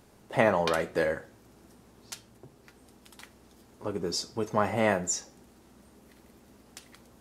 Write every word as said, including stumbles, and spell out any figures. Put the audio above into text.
panel right there. Look at this with my hands.